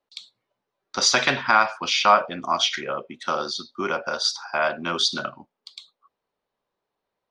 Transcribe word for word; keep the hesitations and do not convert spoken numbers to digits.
The second half was shot in Austria because Budapest had no snow.